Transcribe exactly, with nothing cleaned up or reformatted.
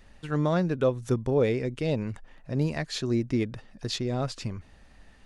was reminded of the boy again, and he actually did as she asked him.